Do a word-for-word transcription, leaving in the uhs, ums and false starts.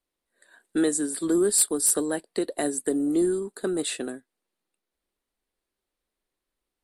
Missus Lewis was selected as the new Commissioner.